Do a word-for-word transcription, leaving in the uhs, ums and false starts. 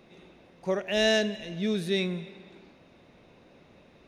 Quran using